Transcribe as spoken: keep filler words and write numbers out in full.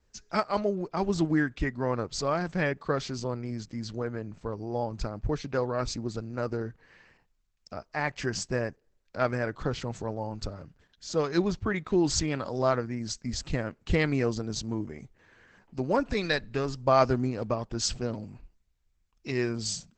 I, I'm a, I was a weird kid growing up, so I have had crushes on these these women for a long time. Portia Del Rossi was another uh, actress that I've had a crush on for a long time. So it was pretty cool seeing a lot of these these cam cameos in this movie. The one thing that does bother me about this film is